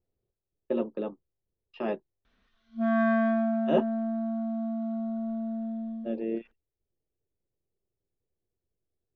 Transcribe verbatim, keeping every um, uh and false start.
कलम कलम शायद। है? अरे